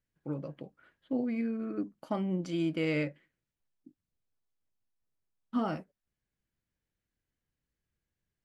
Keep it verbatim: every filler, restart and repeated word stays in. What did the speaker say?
ころだと。そういう感じで、はい。